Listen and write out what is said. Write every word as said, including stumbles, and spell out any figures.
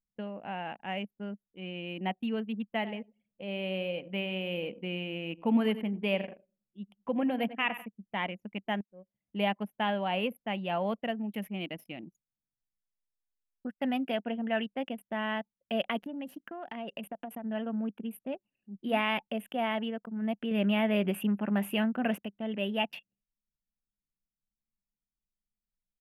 A a estos, eh, nativos digitales, eh, de de cómo defender y cómo no dejarse quitar eso que tanto le ha costado a esta y a otras muchas generaciones. Justamente, por ejemplo, ahorita que está, eh, aquí en México hay está pasando algo muy triste, y Ujú. ha es que ha habido como una epidemia de desinformación con respecto al V I H.